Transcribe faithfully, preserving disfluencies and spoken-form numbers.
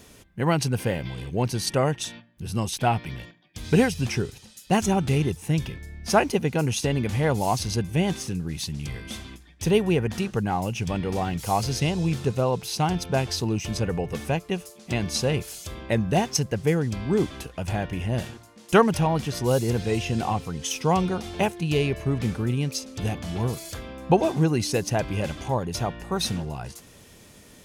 It runs in the family. Once it starts, there's no stopping it. But here's the truth. That's outdated thinking. Scientific understanding of hair loss has advanced in recent years. Today we have a deeper knowledge of underlying causes, and we've developed science-backed solutions that are both effective and safe. And that's at the very root of Happy Head. Dermatologist-led innovation offering stronger, F D A-approved ingredients that work. But what really sets Happy Head apart is how personalized